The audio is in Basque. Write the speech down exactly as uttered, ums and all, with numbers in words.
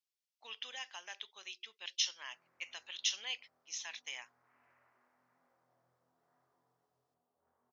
Kulturak aldatuko ditu pertsonak, eta pertsonek gizartea.